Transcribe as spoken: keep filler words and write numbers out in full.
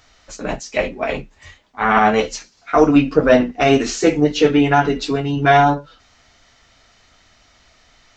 So that's gateway. And it's how do we prevent A, the signature being added to an email,